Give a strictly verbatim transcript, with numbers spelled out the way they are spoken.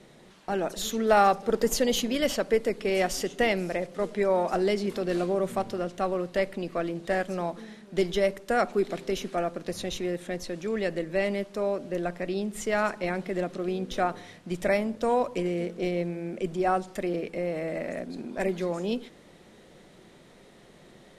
Allora, sulla protezione civile sapete che a settembre, proprio all'esito del lavoro fatto dal tavolo tecnico all'interno del G E C T, a cui partecipa la protezione civile del Friuli Venezia Giulia, del Veneto, della Carinzia e anche della provincia di Trento e, e, e di altre eh, regioni,